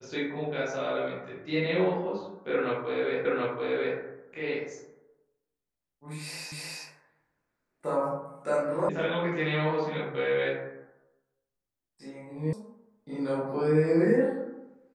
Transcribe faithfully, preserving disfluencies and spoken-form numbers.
Estoy como cansado de la mente. Tiene ojos, pero no puede ver, pero no puede ver. ¿Qué es? Uy, está tan raro. Es algo que tiene ojos y no puede ver. Tiene y no puede ver.